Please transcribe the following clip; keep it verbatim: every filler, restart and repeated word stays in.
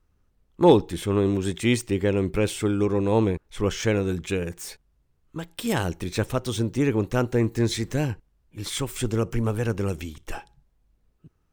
Molti sono i musicisti che hanno impresso il loro nome sulla scena del jazz. Ma chi altri ci ha fatto sentire con tanta intensità il soffio della primavera della vita?